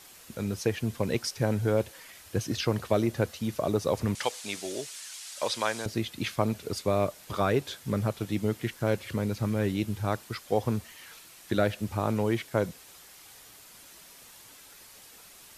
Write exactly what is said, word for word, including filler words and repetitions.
eine Session von extern hört, das ist schon qualitativ alles auf einem Top-Niveau. Aus meiner Sicht, ich fand, es war breit. Man hatte die Möglichkeit, ich meine, das haben wir jeden Tag besprochen, vielleicht ein paar Neuigkeiten